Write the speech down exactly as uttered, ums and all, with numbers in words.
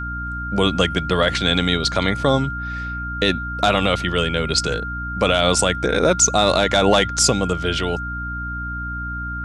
what like the direction enemy was coming from, it I don't know if he really noticed it, but I was like, that's I like I liked some of the visual